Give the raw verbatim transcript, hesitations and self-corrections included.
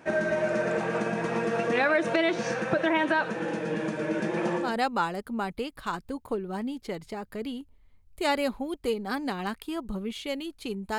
Whoever's finished, put their hands up. મારા બાળક માટે ખાતું ખોલવાની ચર્ચા કરી ત્યારે હું તેના નાણાકીય ભવિષ્યની ચિંતા